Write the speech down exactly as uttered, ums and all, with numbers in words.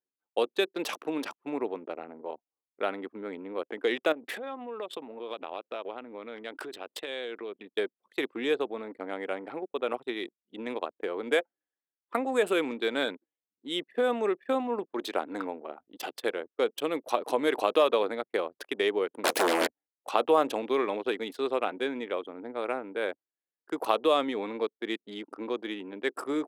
어쨌든 작품은 작품으로 본다라는 거라는 게 분명히 있는 것 같아요. 그러니까 일단 표현물로서 뭔가가 나왔다고 하는 거는 그냥 그 자체로 이제 확실히 분리해서 보는 경향이라는 게 한국보다는 확실히 있는 것 같아요. 근데 한국에서의 문제는 이 표현물을 표현물로 보질 않는 건 거야, 이 자체를. 그러니까 저는 과 검열이 과도하다고 생각해요. 특히 네이버 웹툰 같은 경우에. 과도한 정도를 넘어서 이건 있어서는 안 되는 일이라고 저는 생각을 하는데 그 과도함이 오는 것들이 이 근거들이 있는데 그